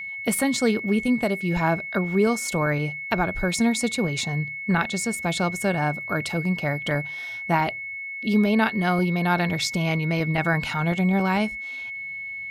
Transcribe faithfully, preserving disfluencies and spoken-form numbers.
Essentially, we think that if you have a real story about a person or situation, not just a special episode of or a token character that you may not know, you may not understand, you may have never encountered in your life,